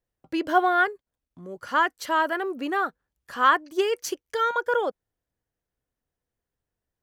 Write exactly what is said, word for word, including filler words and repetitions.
कदापि भवान् मुखाच्छादनं विना खाद्ये छिक्काम् अकरोत्।